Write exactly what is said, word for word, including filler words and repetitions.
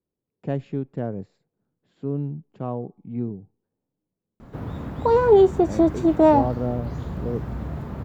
Cashew Terrace, Soo Chow You, 고양이 씨 주집에 Road.